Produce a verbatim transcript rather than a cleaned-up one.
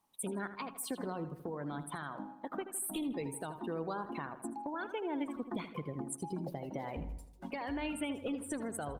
Seen that extra glow before a night out, a quick skin boost after a workout, or adding a little decadence to duvet day? Get amazing instant results